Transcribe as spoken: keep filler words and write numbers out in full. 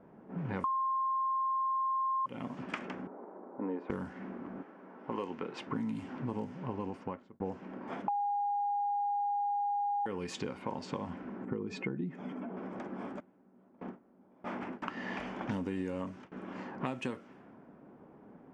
I have down, and these are a little bit springy, a little a little flexible, fairly stiff, also fairly sturdy. Now the uh, object